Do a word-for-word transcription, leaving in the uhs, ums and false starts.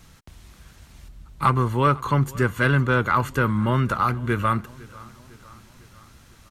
Aber woher kommt der Wellenberg auf der Mont Agbevand?